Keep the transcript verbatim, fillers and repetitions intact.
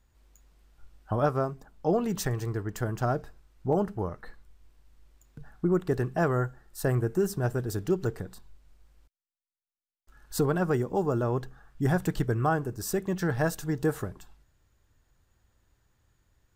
However, only changing the return type won't work. We would get an error saying that this method is a duplicate. So whenever you overload, you have to keep in mind that the signature has to be different.